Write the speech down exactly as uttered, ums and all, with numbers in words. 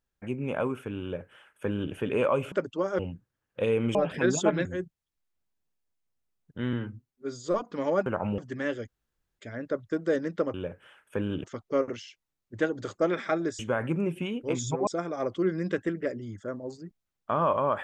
عاجبني قوي في ال في ال في الاي اي. انت بتوقف مش تحسه خلاها ان بز... انت امم بالظبط. ما هو في انت العموم في دماغك، يعني انت بتبدا ان انت ما ال- في ال... تفكرش، بت- بتختار الحل مش بيعجبني فيه ان بص هو وسهل على طول ان انت تلجأ ليه، فاهم قصدي؟ اه اه